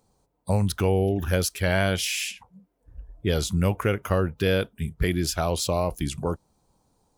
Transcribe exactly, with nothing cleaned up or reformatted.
owns gold, has cash. He has no credit card debt. He paid his house off. He's worked